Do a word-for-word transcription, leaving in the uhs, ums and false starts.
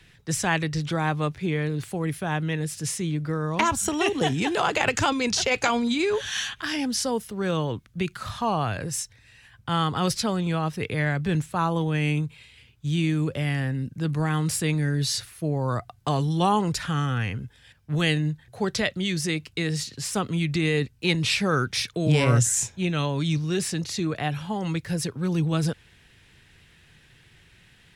decided to drive up here forty-five minutes to see your girl. Absolutely. You know I got to come and check on you. I am so thrilled because um, I was telling you off the air, I've been following you and the Brown Singers for a long time. When quartet music is something you did in church or, yes. you know, you listen to at home because it really wasn't